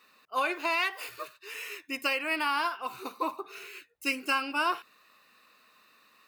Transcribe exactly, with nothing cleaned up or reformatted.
โอ๊ยเพชร ดีใจด้วยนะ โอ้โฮ จริงจังเปล่า?